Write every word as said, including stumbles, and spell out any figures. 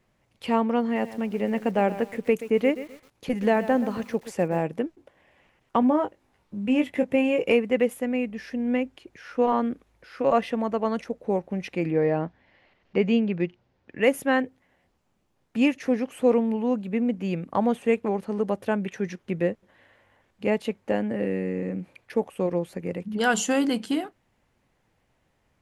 Kamuran hayatıma girene kadar da köpekleri kedilerden daha çok severdim. Ama bir köpeği evde beslemeyi düşünmek şu an şu aşamada bana çok korkunç geliyor ya. Dediğin gibi resmen bir çocuk sorumluluğu gibi mi diyeyim ama sürekli ortalığı batıran bir çocuk gibi. Gerçekten eee, çok zor olsa gerek. Ya şöyle ki